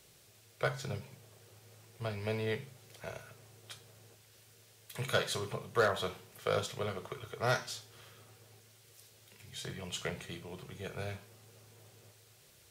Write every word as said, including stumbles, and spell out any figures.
back to the main menu. Uh, okay, so we've got the browser first. We'll have a quick look at that. You can see the on-screen keyboard that we get there.